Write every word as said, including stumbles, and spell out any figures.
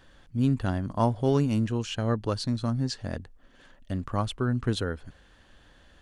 Meantime, all holy angels shower blessings on his head, and prosper and preserve him.